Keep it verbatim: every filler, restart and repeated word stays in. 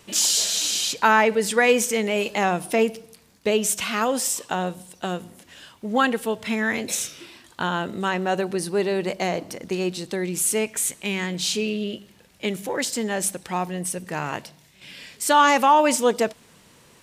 I was raised in a uh, faith-based house of, of wonderful parents. Uh, my mother was widowed at the age of thirty-six, and she enforced in us the providence of God. So I have always looked up